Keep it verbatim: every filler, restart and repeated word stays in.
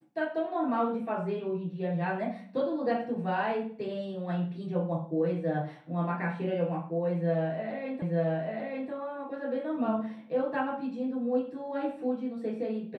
Tá tão normal de fazer hoje em dia já, né? Todo lugar que tu vai tem um aipim de alguma coisa, uma macaxeira de alguma coisa. É, então, é, então é uma coisa bem normal. Sim. Eu tava pedindo muito iFood, não sei se aí